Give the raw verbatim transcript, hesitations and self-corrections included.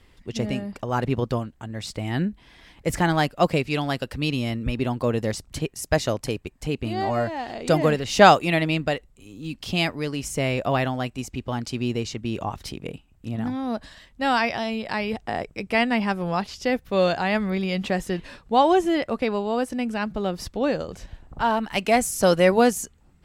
which yeah. I think a lot of people don't understand. It's kind of like, okay, if you don't like a comedian, maybe don't go to their ta- special tape- taping yeah, or don't yeah. go to the show. You know what I mean? But you can't really say, oh, I don't like these people on T V. They should be off T V. You know? No, no. I, I, I uh, again, I haven't watched it, but I am really interested. What was it? Okay, well, what was an example of Spoiled? Um, I guess so. There was